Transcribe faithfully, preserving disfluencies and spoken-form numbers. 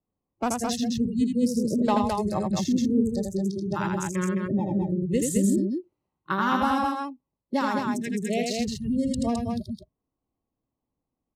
was da schon studiert ist und umlaufen auf dem Schulhof, das nämlich über alles gar nicht immer unbedingt wissen. Aber ja, in unserer Gesellschaft spielt häufig